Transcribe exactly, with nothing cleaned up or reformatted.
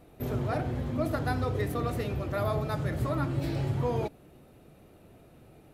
Lugar, constatando que solo se encontraba una persona con